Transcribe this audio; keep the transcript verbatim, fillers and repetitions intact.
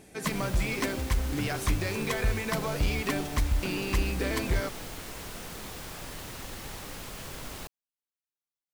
Me, I see them get them, me never eat them. Mm, them get